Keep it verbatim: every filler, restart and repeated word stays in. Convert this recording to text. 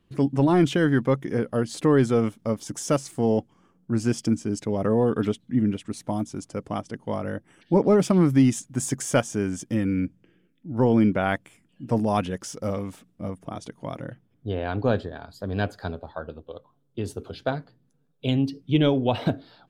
The, the lion's share of your book are stories of, of successful resistances to water, or, or just even just responses to plastic water. What what are some of these the successes in rolling back the logics of of plastic water? Yeah, I'm glad you asked. I mean, that's kind of the heart of the book, is the pushback. And, you know,